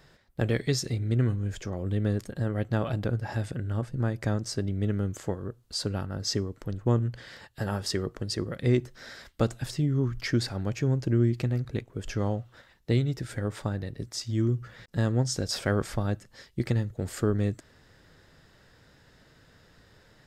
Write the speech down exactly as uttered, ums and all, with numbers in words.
Now there is a minimum withdrawal limit, and right now I don't have enough in my account, so the minimum for Solana is zero point one and I have zero point zero eight. But after you choose how much you want to do, you can then click withdrawal. Then you need to verify that it's you, and once that's verified, you can then confirm it.